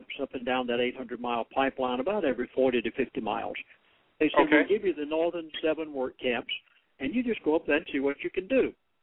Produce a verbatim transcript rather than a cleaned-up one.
up and down that eight hundred mile pipeline about every forty to fifty miles. They said, okay. we'll give you the northern seven work camps, and you just go up there and see what you can do.